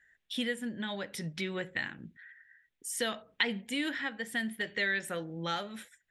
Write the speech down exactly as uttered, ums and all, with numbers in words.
he doesn't know what to do with them. So I do have the sense that there is a love